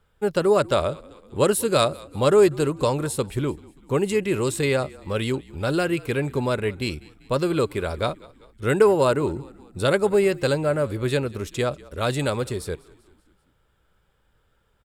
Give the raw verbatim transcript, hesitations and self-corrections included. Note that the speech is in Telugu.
తరువాత వరుసగా మరో ఇద్దరు కాంగ్రెస్ సభ్యులు కొణిజేటి రోశయ్య మరియు నల్లారి కిరణ్ కుమార్ రెడ్డి పదవిలోకి రాగా, రెండవ వారు జరగబోయే తెలంగాణ విభజన దృష్ట్యా రాజీనామా చేశారు.